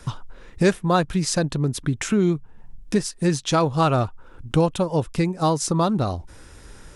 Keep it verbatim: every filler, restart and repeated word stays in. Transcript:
If my presentiments be true, this is Jauhara, daughter of King Al Samandal.